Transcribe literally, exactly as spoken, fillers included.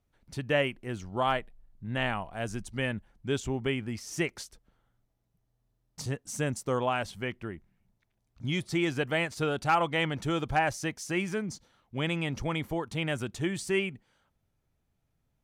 to date is right now, as it's been. This will be the sixth t- since their last victory. U T has advanced to the title game in two of the past six seasons, winning in twenty fourteen as a two seed,